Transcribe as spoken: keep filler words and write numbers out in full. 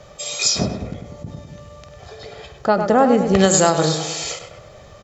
как дрались динозавры